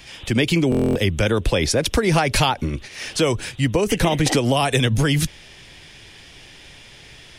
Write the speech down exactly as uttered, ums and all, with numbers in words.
to making the world a better place. That's pretty high cotton. So you both accomplished a lot in a brief